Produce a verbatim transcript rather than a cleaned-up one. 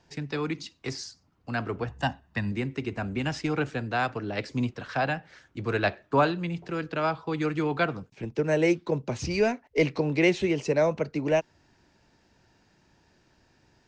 presidente Boric es una propuesta pendiente que también ha sido refrendada por la ex ministra Jara y por el actual ministro del Trabajo, Giorgio Bocardo. Frente a una ley compasiva, el Congreso y el Senado en particular